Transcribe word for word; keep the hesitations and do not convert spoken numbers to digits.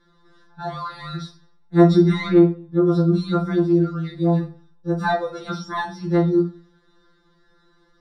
Highlands. And today, there was a media frenzy in Italy again. The type of media frenzy that you